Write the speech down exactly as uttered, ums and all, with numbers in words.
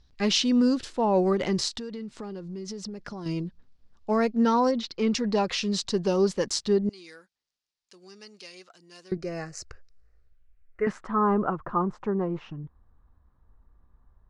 As she moved forward and stood in front of Missus McLean, or acknowledged introductions to those that stood near, the women gave another gasp, this time of consternation.